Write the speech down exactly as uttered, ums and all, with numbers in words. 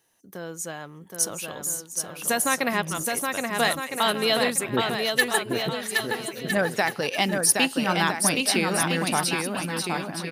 those um those, socials. Um, socials. That's not going to happen on That's not going to happen. But on the others, on the others, on the others. No, exactly. And no, exactly. Speaking on that point too, and we were talking